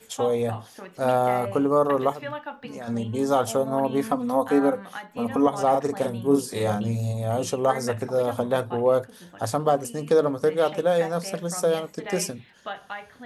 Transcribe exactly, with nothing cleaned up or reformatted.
شوية. خاصة بتبقى آه كل متضايق مرة I just feel الواحد like I've been يعني بيزعل cleaning شوية إن all هو بيفهم إن morning. هو كبر، Um, I وإن do كل know لحظة like عادي كانت جزء. planning يعني عيش اللحظة improvements probably كده، doesn't خليها look like it جواك، because there's like عشان بعد سنين coffee كده لما ترجع being taken تلاقي that day نفسك لسه from يعني yesterday, بتبتسم. but I clean